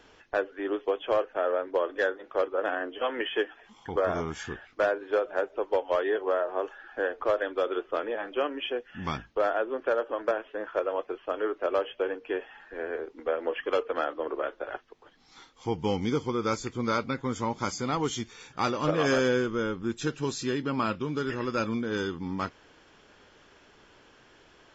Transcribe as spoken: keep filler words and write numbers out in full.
از دیروز با چهار فروند بارگرد این کار داره انجام میشه و بعضی جات حتی با قایق و حال کار امداد رسانی انجام میشه بله. و از اون طرف هم بحث این خدمات رسانی رو تلاش داریم که به مشکلات مردم رو برطرف بکنیم. خب با امید خدا دستتون درد نکنه، شما خسته نباشید. الان چه توصیه‌ای به مردم دارید حالا در اون